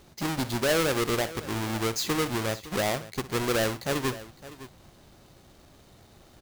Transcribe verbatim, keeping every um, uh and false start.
Team Digitale lavorerà per l'individuazione di una P A che prenderà in carico